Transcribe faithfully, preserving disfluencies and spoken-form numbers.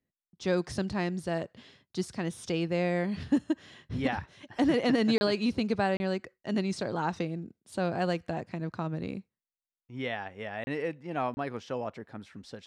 jokes sometimes that just kind of stay there. Yeah. and then and then you're like, you think about it and you're like, and then you start laughing. So I like that kind of comedy. Yeah, yeah. And it, you know, Michael Showalter comes from such